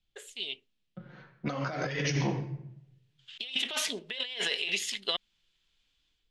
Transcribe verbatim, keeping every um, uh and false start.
Assim. Não, cara, é ridículo. E aí, tipo assim, beleza, eles se